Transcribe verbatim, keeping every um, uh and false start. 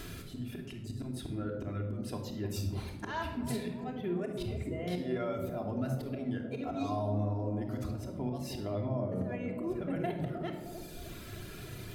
qui fête les dix ans de son, d'un album sorti il y a dix ans. Ah, je crois que je vois ce que c'est. Qui euh, fait un remastering. Et oui. Alors, on, on écoutera ça pour voir si vraiment... Euh, ça valait le coup. Ça valait le coup.